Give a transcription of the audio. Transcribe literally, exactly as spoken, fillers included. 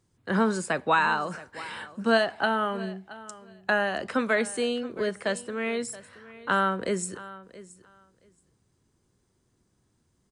And I was just like, wow. Just like, wow. But um, but, um uh, conversing, uh, conversing with customers, with customers um, is... Um, is